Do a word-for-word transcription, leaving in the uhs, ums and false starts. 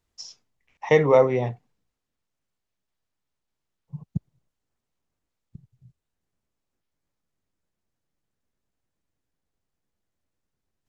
حلو قوي يعني.